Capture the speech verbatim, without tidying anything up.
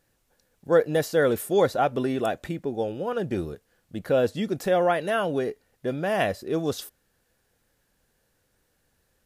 necessarily forced. I believe like people gonna want to do it because you can tell right now with the mask, it was